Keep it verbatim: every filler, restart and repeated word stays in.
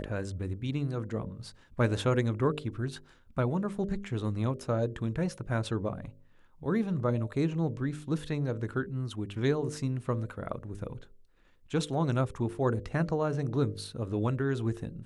advertised by the beating of drums, by the shouting of doorkeepers, by wonderful pictures on the outside to entice the passer-by, or even by an occasional brief lifting of the curtains which veil the scene from the crowd without, just long enough to afford a tantalizing glimpse of the wonders within.